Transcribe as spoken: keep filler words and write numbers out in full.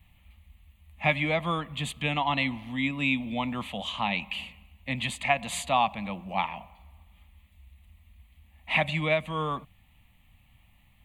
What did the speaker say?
Have you ever just been on a really wonderful hike and just had to stop and go, wow? Have you ever